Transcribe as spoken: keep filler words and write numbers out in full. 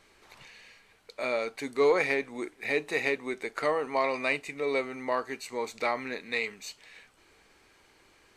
uh, to go ahead with, head to head with the current model nineteen eleven market's most dominant names.